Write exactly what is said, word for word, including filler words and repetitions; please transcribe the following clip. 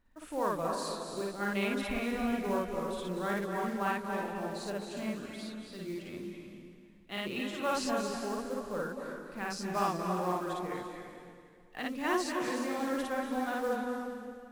Four of us, with our names painted on the doorpost and right of one black hole set of chambers, said Eugene. And each of us has a four-foot clerk, Cass and Bob on the robber's cave. And Cass is the only respectable member